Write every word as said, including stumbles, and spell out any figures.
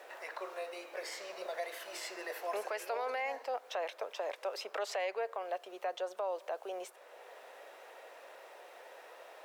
E con dei presidi magari fissi delle forze? In questo momento, certo, certo, si prosegue con l'attività già svolta, quindi